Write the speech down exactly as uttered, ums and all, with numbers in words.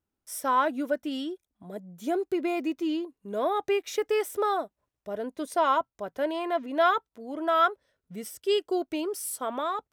सा युवती मद्यं पिबेदिति न अपेक्ष्यते स्म, परन्तु सा पतनेन विना पूर्णां विस्कीकूपीं समाप्तवती।